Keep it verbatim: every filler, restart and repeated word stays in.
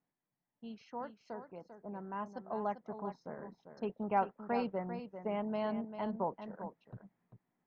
He short-circuits in a massive electrical surge, taking out Kraven, Sandman, and Vulture.